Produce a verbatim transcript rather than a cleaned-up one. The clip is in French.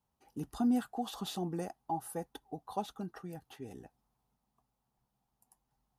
Les premières courses ressemblaient en fait au cross-country actuel.